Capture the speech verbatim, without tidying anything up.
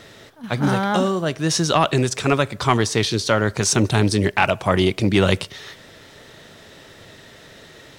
uh-huh. I can be like, oh, like this is, aw-. and it's kind of like a conversation starter because sometimes when you're at a party, it can be like,